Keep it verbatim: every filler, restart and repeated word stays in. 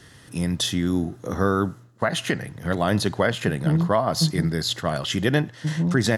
into her questioning, her lines of questioning mm-hmm. on cross mm-hmm. in this trial. She didn't mm-hmm. present